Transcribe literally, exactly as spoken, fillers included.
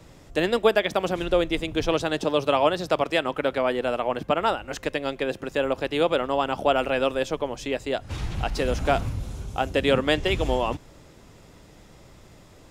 Teniendo en cuenta que estamos a minuto veinticinco y solo se han hecho dos dragones, esta partida no creo que vaya a ir a dragones para nada. No es que tengan que despreciar el objetivo, pero no van a jugar alrededor de eso como sí hacía H dos K anteriormente y como